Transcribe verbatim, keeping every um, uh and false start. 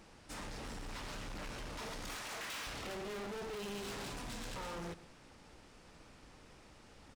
And there will be um,